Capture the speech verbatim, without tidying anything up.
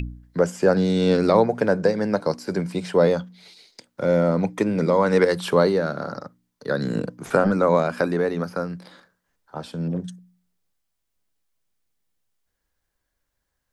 بس يعني اللي هو ممكن اتضايق منك او اتصدم فيك شوية. آه، ممكن اللي هو نبعد شوية، يعني فاهم اللي هو خلي بالي مثلا عشان